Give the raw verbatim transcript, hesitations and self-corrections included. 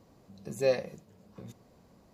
زائد